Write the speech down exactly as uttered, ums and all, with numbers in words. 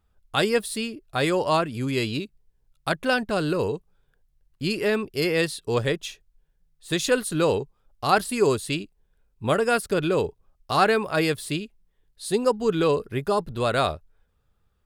IFC IOR UAE, అట్లాంటాల్లో ఇఎంఎఎస్ఓహెచ్, Seychelles లో ఆర్సిఒసి, Madagascar లో ఆర్ఎంఐఎఫ్సి, Singapore లో రికాప్ ద్వారా